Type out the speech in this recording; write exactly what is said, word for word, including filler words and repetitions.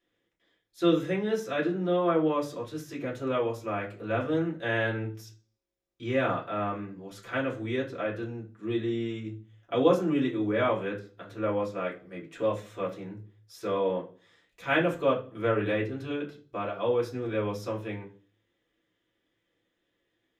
So the thing is, I didn't know I was autistic until I was like eleven, and yeah, um, it was kind of weird. I didn't really, I wasn't really aware of it until I was like maybe twelve or thirteen. So kind of got very late into it, but I always knew there was something